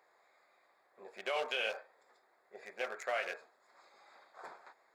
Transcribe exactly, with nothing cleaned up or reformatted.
And if you don't, uh, if you've never tried it,